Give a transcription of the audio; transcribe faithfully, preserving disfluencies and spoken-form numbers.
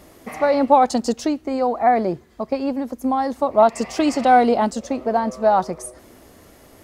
It's very important to treat the O early, okay, even if it's mild foot rot, to treat it early and to treat with antibiotics.